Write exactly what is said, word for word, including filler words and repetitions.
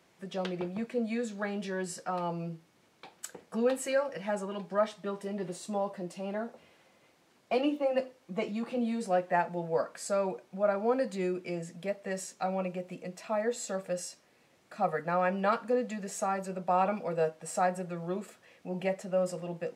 the gel medium. You can use Ranger's um, Glue and Seal. It has a little brush built into the small container. Anything that, that you can use like that will work. So what I want to do is get this, I want to get the entire surface covered. Now I'm not going to do the sides or the bottom or the, the sides of the roof. We'll get to those a little bit